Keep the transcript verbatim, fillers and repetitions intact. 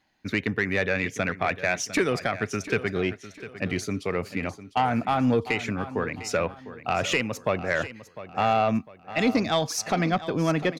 we can bring the Identity Center podcast to those conferences typically and do some sort of, you know, on, on location recording. So uh, shameless plug there. Um, anything else coming up that we want to get